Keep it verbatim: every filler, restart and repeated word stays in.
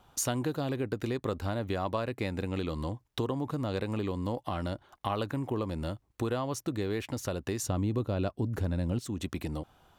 സംഘകാലഘട്ടത്തിലെ പ്രധാന വ്യാപാര കേന്ദ്രങ്ങളിലൊന്നോ തുറമുഖ നഗരങ്ങളിലൊന്നോ ആണ് അളഗൻകുളമെന്ന് പുരാവസ്തുഗവേഷണ സ്ഥലത്തെ സമീപകാല ഉദ്ഖനനങ്ങൾ സൂചിപ്പിക്കുന്നു.